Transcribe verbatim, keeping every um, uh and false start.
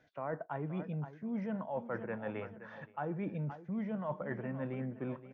start I V infusion of adrenaline. I V infusion of adrenaline will